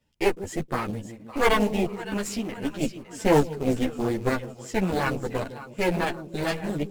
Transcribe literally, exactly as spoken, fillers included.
ꯑꯩꯕꯨꯁꯤ ꯄꯥꯝꯃꯤ ꯃꯔꯝꯗꯤ ꯃꯁꯤꯅ ꯑꯩꯒꯤ ꯁꯦꯜ ꯊꯨꯝꯒꯤ ꯑꯣꯏꯕ ꯁꯤꯟ ꯂꯥꯡꯕꯗ ꯍꯦꯟꯅ ꯂꯥꯏꯍꯜꯂꯤ꯫